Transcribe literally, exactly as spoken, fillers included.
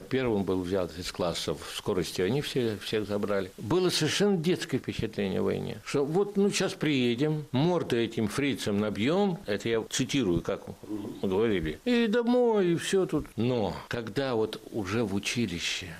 Первым был взят из классов скорости, они все, всех забрали. Было совершенно детское впечатление о войне. Что вот, ну, сейчас приедем, морды этим фрицам набьем, это я цитирую, как мы говорили, и домой, и все тут. Но когда вот уже в училище